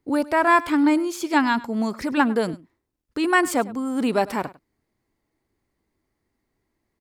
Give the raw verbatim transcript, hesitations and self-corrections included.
वेटारआ थांनायनि सिगां आंखौ मोख्रेबलांदों। बै मानसिया बोरैबाथार!